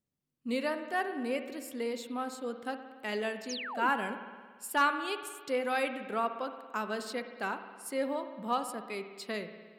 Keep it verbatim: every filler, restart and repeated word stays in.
निरन्तर नेत्रश्लेष्माशोथक एलर्जीक कारण सामयिक स्टेरॉयड ड्रॉपक आवश्यकता सेहो भऽ सकैत छै।